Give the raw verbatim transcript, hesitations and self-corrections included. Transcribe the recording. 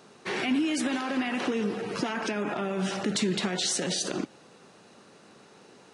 And he has been automatically clocked out of the two-touch system.